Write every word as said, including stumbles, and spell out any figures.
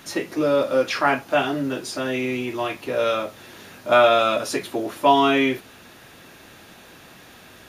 particular uh, trad pattern, let's say like uh, uh, a six four five.